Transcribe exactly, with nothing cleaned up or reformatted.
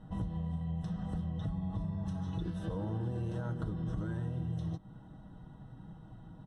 If only I could pray.